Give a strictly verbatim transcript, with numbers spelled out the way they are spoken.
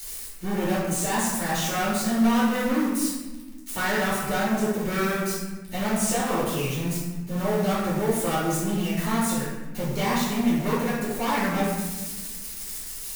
rooted up the sassafras shrubs and gnawed their roots, fired off guns at the birds, and on several occasions, when old Doctor Bullfrog was leading a concert, had dashed in and broken up the choir by